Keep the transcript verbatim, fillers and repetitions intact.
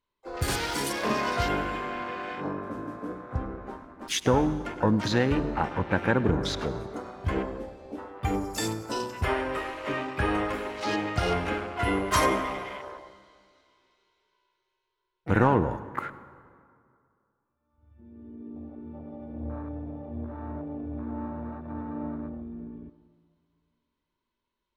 Čtou Ondřej a Otakar Brouskovi. Prolog.